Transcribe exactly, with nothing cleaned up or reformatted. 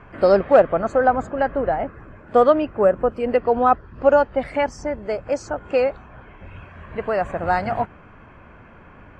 todo el cuerpo, no solo la musculatura, ¿eh? Todo mi cuerpo tiende como a protegerse de eso que le puede hacer daño.